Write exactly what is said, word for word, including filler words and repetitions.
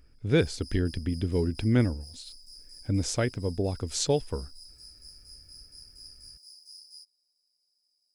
This appeared to be devoted to minerals, and the site of a block of sulfur